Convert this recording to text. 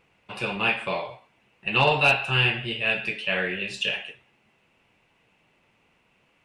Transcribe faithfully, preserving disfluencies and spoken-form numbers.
until nightfall, and all that time he had to carry his jacket.